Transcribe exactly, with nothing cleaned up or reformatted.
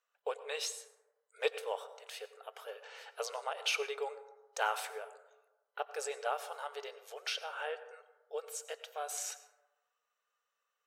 und nicht Mittwoch, den vierten April. Also nochmal Entschuldigung dafür. Abgesehen davon haben wir den Wunsch erhalten, uns etwas